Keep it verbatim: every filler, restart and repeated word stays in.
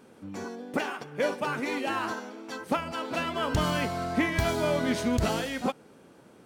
Pra eu farriar, fala pra mamãe que eu vou me estudar e